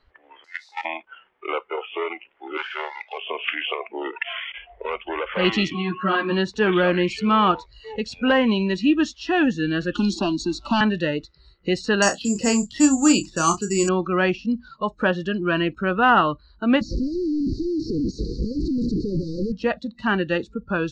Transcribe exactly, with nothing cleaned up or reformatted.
La personne qui pouvait faire le consensus entre, entre la famille. Haiti's new Prime Minister, Rony Smart, explaining that he was chosen as a consensus candidate. His selection came two weeks after the inauguration of President René Préval, amidst Mister Préval rejected candidates proposed